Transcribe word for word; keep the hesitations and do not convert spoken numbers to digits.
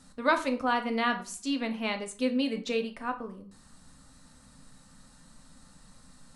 The roughing Clive the nab of Stephen hand has give me the J D Coppeline.